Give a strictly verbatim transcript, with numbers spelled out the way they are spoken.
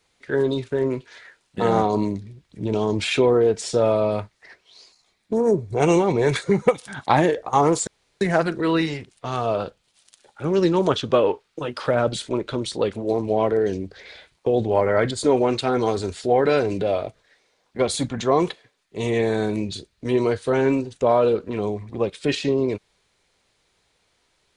or anything. Yeah. Um, you know, I'm sure it's uh hmm, I don't know, man. I honestly haven't really uh I don't really know much about like crabs when it comes to like warm water and cold water. I just know one time I was in Florida and uh I got super drunk and me and my friend thought it, you know, we like fishing